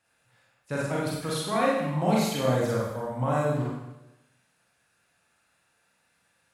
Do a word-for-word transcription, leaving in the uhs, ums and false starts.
It says, I was prescribed moisturizer for mild